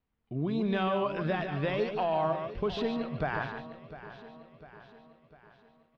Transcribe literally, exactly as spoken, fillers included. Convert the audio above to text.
We know that they are pushing back